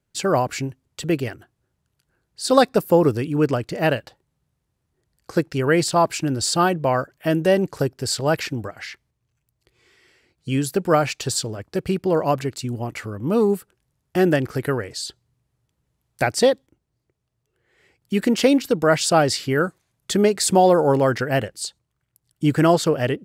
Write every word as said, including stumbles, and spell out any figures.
cursor option to begin. Select the photo that you would like to edit. Click the Erase option in the sidebar and then click the Selection brush. Use the brush to select the people or objects you want to remove, and then click Erase. That's it! You can change the brush size here to make smaller or larger edits. You can also edit